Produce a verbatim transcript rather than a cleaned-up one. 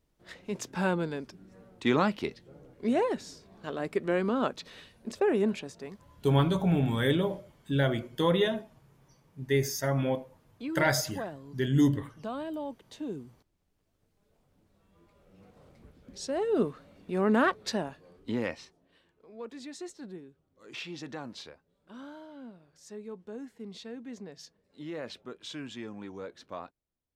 It's permanent. Do you like it? Yes, I like it very much. It's very interesting. Tomando como modelo la victoria de Samotracia del Louvre. Dialogue two. So, you're an actor? Yes. What does your sister do? She's a dancer. Ah, so you're both in show business? Yes, but Susie only works part.